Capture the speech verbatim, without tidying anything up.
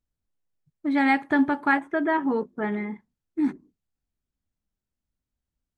O jaleco tampa quase toda a roupa, né?